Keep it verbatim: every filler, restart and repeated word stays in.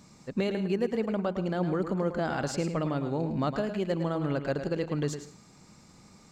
மேலும் இந்த திரைப்படம் பார்த்தீங்கன்னா முழுக்க முழுக்க அரசியல் படமாகவும் மக்களுக்கு இதன் மூலம் நல்ல கருத்துக்களை கொண்டு